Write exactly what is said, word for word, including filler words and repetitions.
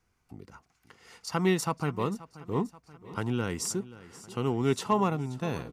삼일사팔 번 응? 바닐라 아이스? 저는 오늘 처음 알았는데